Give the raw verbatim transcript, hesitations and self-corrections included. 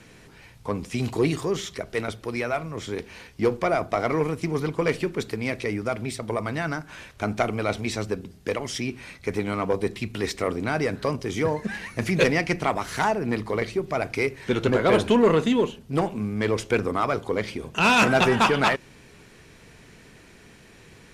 con cinco hijos que apenas podía darnos. Eh, yo para pagar los recibos del colegio pues tenía que ayudar misa por la mañana, cantarme las misas de Perosi, que tenía una voz de tiple extraordinaria, entonces yo, en fin, tenía que trabajar en el colegio para que... ¿Pero te pagabas tú los recibos? No, me los perdonaba el colegio, ah. en atención a él.